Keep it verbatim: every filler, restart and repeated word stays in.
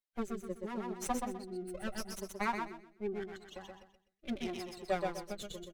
Presence of knowledge sometimes means the absence of body, remarked Jack, in answer to Darrell's question.